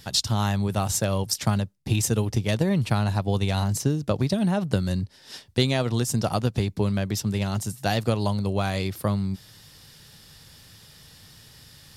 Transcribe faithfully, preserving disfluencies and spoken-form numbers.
much time with ourselves trying to piece it all together and trying to have all the answers, but we don't have them. And being able to listen to other people and maybe some of the answers that they've got along the way from